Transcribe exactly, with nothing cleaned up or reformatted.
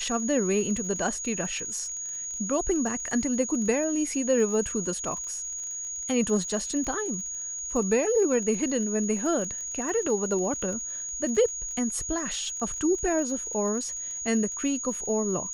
shoved their way into the dusty rushes, groping back until they could barely see the river through the stalks. And it was just in time, for barely were they hidden when they heard, carried over the water, the dip and splash of two pairs of oars and the creak of oar lock.